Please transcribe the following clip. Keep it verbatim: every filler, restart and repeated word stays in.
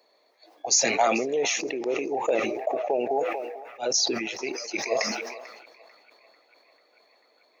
gusa nta munyeshuri wari uhari kuko ngo basubijwe i Kigali